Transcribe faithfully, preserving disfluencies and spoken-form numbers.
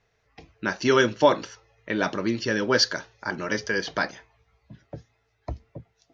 Nació en Fonz, en la provincia de Huesca, al noreste de España.